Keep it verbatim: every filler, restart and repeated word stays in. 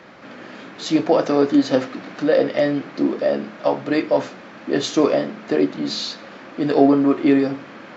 Singapore authorities have declared an end to an outbreak of gastroenteritis in the Owen Road area